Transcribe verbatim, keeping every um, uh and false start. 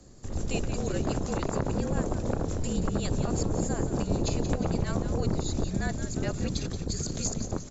Ты дура и курица, поняла? Ты нет овца, ты ничего не находишь, не надо тебя вычеркнуть из списка.